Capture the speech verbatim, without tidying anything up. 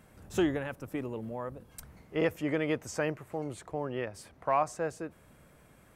So you're going to have to feed a little more of it? If you're going to get the same performance as corn, yes. Process it,